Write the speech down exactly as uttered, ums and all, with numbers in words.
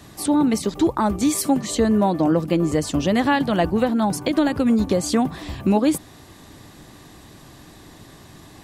soins, mais surtout un dysfonctionnement dans l'organisation générale, dans la gouvernance et dans la communication. Maurice